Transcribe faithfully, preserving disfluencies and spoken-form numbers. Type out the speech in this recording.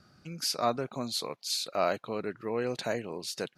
King's other consorts are accorded royal titles that